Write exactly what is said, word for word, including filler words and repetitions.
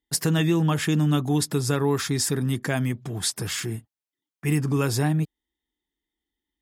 остановил машину на густо заросшей сорняками пустоши. Перед глазами